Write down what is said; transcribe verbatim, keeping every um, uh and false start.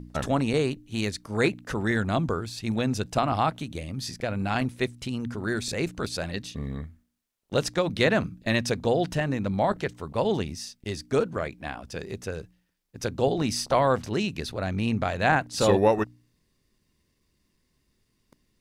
twenty-eight. He has great career numbers. He wins a ton of hockey games. He's got a nine fifteen career save percentage. Mm-hmm. Let's go get him. And it's a goaltending. The market for goalies is good right now. It's a it's a it's a goalie starved league is what I mean by that. So, so what would